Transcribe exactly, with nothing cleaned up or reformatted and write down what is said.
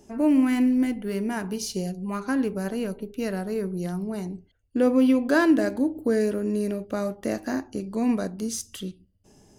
Abungwen me dwe me abicel mwaka alip aryo ki pyero aryo wiye angwen, lobo Uganda gukwero nino pa Uteka i Gomba District.